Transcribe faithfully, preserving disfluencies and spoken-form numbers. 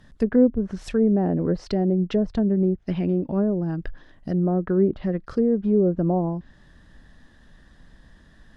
The group of the three men were standing just underneath the hanging oil lamp, and Marguerite had a clear view of them all.